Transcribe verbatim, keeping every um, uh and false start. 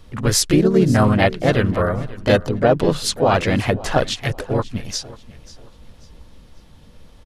It was speedily known at Edinburgh that the rebel squadron had touched at the Orkneys.